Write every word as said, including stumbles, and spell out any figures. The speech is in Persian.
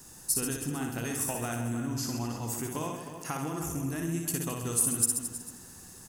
سال تو منطقه خاورمیانه و شمال آفریقا توان خوندن یک کتاب داستان